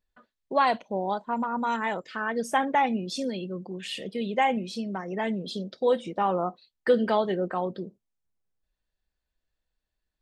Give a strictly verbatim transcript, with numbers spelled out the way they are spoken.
外婆、她妈妈还有她，就三代女性的一个故事，就一代女性把一代女性托举到了更高的一个高度。